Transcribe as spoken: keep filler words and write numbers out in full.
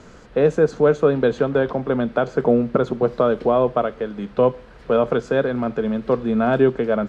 Ese esfuerzo de inversión debe complementarse con un presupuesto adecuado para que el D I T O P pueda ofrecer el mantenimiento ordinario que garantice